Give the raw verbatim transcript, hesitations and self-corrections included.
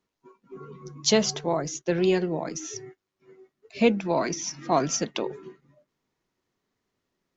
Chest voice the real voice. Head voice falsetto.